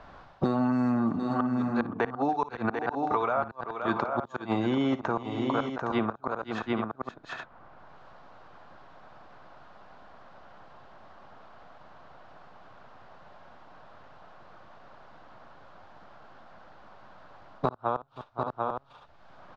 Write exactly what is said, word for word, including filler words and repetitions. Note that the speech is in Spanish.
un, un de Google, de Google, programa, programa, programa, sonidito, sonidito, sonidito. Ajá, ajá.